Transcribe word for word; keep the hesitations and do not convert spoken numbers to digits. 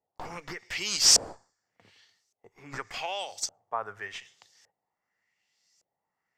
I want to get peace. He's appalled by the vision.